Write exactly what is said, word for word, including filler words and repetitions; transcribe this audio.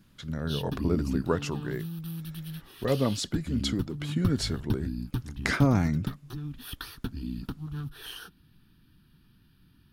scenario or politically retrograde. Rather, I'm speaking to the punitively kind